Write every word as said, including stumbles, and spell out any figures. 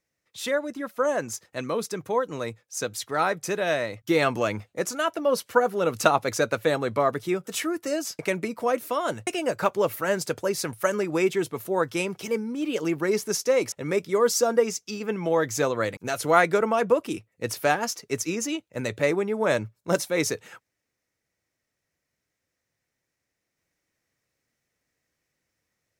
Share with your friends, and most importantly, subscribe today. Gambling. It's not the most prevalent of topics at the family barbecue. The truth is, it can be quite fun. Picking a couple of friends to play some friendly wagers before a game can immediately raise the stakes and make your Sundays even more exhilarating. And that's why I go to MyBookie. It's fast, it's easy, and they pay when you win. Let's face it.